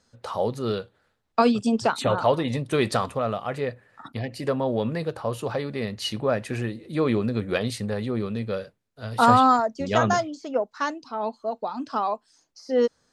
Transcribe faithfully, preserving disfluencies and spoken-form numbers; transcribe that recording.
桃子，哦，已经长了。小桃子已经对长出来了，而且你还记得吗？我们那个桃树还有点奇怪，就是又有那个圆形的，又有那个呃像一哦，就相样的。当于是有蟠桃和黄桃